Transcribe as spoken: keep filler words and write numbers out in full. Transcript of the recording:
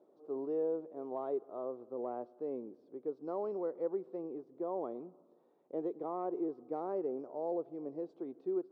to live in light of the last things. Because knowing where everything is going and that God is guiding all of human history to its